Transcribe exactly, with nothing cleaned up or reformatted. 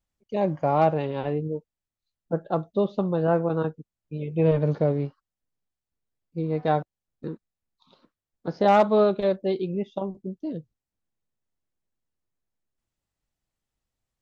क्या गा रहे हैं यार ये लोग। बट अब तो सब मजाक बना के इंडियन आइडल का भी। ठीक है, क्या करते हैं। वैसे आप क्या कहते हैं, इंग्लिश सॉन्ग सुनते हैं?